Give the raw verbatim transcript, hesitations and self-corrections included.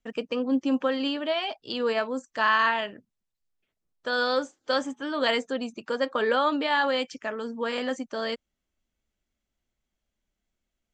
porque tengo un tiempo libre y voy a buscar todos, todos estos lugares turísticos de Colombia, voy a checar los vuelos y todo eso.